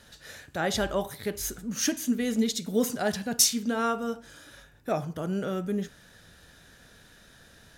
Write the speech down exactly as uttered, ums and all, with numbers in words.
Da ich halt auch jetzt im Schützenwesen nicht die großen Alternativen habe, ja, und dann äh, bin ich